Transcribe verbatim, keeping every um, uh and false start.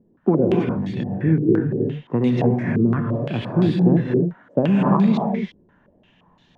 oder der Bürger, der den Geschmack erfüllte, sein Fleisch